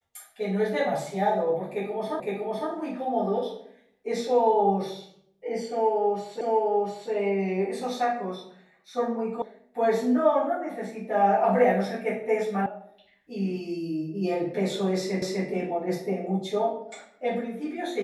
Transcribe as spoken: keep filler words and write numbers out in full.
Que no es demasiado, porque como son que como son muy cómodos, esos esos esos, eh, esos sacos son muy có pues no, no necesita hombre, a no ser que estés mal y y el peso ese se te moleste mucho, en principio sí.